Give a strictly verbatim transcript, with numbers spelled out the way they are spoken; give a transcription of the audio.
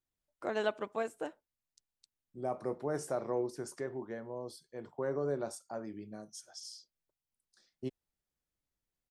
¿Cuál es la propuesta? La propuesta, Rose, es que juguemos el juego de las adivinanzas.